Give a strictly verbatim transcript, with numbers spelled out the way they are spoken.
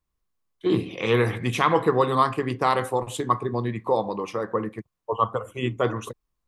Sì, e diciamo che vogliono anche evitare forse i matrimoni di comodo, cioè quelli che si sposano per finta, giusto?